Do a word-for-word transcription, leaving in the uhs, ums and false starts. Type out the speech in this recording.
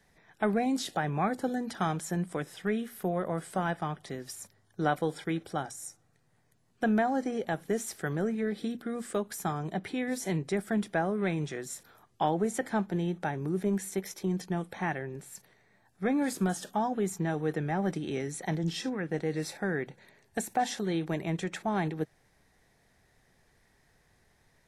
Arranged by Martha Lynn Thompson for three, four, or five octaves, level three plus. The melody of this familiar Hebrew folk song appears in different bell ranges, always accompanied by moving sixteenth note patterns. Ringers must always know where the melody is and ensure that it is heard, especially when intertwined with